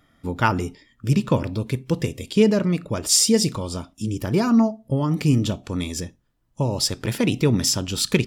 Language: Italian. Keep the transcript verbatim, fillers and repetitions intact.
vocali. Vi ricordo che potete chiedermi qualsiasi cosa in italiano o anche in giapponese, o se preferite un messaggio scritto.